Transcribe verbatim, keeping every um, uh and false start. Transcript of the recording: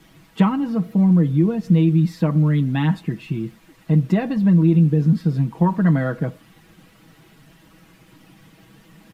John is a former U S Navy submarine master chief, and Deb has been leading businesses in corporate America